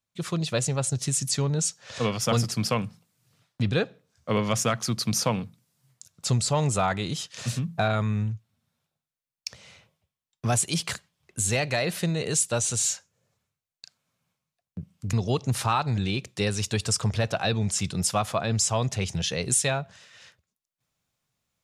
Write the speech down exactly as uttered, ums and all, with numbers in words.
gefunden. Ich weiß nicht, was eine Tissition ist. Aber was sagst Und, du zum Song? Wie bitte? Aber was sagst du zum Song? Zum Song sage ich. Mhm. Ähm, was ich sehr geil finde, ist, dass es einen roten Faden legt, der sich durch das komplette Album zieht. Und zwar vor allem soundtechnisch. Er ist ja